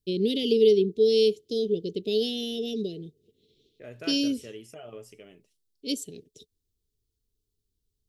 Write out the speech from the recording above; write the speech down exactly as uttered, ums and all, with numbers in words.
Eh, no era libre de impuestos, lo que te pagaban, bueno. Estaba terciarizado, básicamente. Exacto.